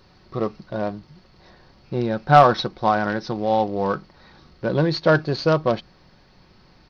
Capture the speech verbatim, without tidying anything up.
put a, uh, a, a power supply on it. It's a wall wart. But let me start this up. I'll